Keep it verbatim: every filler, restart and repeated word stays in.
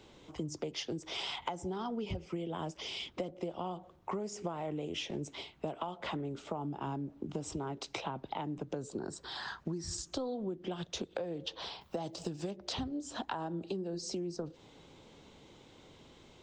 inspections, as now we have realized that there are gross violations that are coming from um, this nightclub and the business. We still would like to urge that the victims um, in those series of